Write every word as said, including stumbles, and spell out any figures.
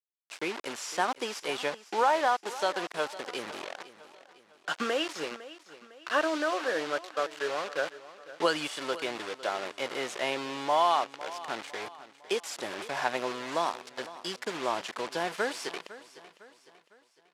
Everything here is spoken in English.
in Southeast Asia, right off the southern coast of India. Amazing. I don't know very much about Sri Lanka. Well, you should look into it, darling. It is a marvelous country. It's known for having a lot of ecological diversity.